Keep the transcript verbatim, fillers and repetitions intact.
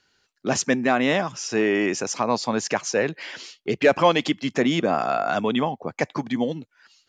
la semaine dernière, c'est, ça sera dans son escarcelle. Et puis après, en équipe d'Italie, bah, un monument, quoi. Quatre Coupes du Monde.